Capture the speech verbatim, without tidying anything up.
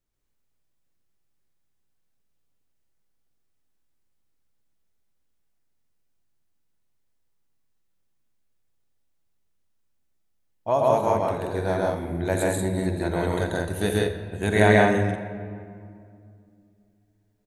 اه طبعا كده كده لازم ننزل انا وانت نتفق، غير يعني